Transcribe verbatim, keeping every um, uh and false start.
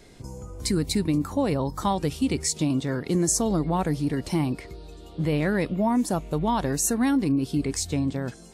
to a tubing coil called a heat exchanger in the solar water heater tank. There, it warms up the water surrounding the heat exchanger.